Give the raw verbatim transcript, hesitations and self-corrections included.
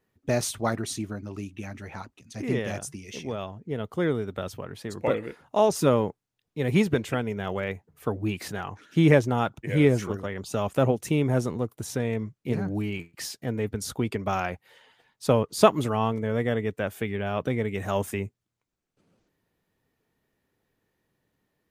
best wide receiver in the league, DeAndre Hopkins. I think yeah, that's the issue. Well, you know, clearly the best wide receiver, but also, you know, he's been trending that way for weeks now. He has not, yeah, he hasn't looked like himself. That whole team hasn't looked the same in yeah. weeks, and they've been squeaking by. So something's wrong there. They got to get that figured out. They got to get healthy.